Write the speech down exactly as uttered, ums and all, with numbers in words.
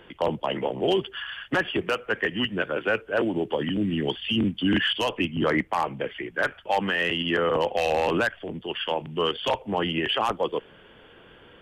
kampányban volt, meghirdettek egy úgynevezett Európai Unió szintű stratégiai párbeszédet, amely a legfontosabb szakmai és ágazati